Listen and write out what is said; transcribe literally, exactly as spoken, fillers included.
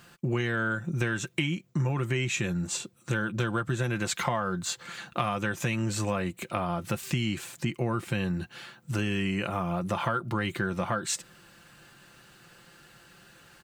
where there's eight motivations. They're they're represented as cards. Uh, they're things like uh, the thief, the orphan, the uh, the heartbreaker, the heart. St-